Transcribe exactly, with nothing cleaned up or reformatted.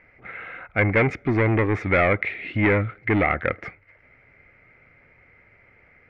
Ein ganz besonderes Werk hier gelagert.